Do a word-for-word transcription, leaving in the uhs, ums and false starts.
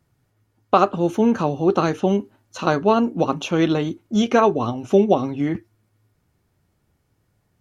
八號風球好大風，柴灣環翠里依家橫風橫雨